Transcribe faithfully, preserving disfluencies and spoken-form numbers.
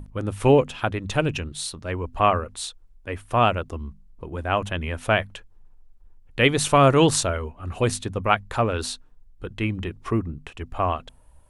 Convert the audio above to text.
When the fort had intelligence that they were pirates, they fired at them, but without any effect. Davis fired also, and hoisted the black colours, but deemed it prudent to depart.